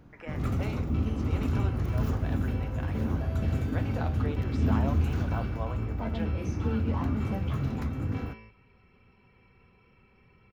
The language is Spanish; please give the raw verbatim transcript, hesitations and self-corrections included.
Again, hey, it's Danny Pellegrino from Everything Icon. Ready to upgrade your style game without blowing your budget?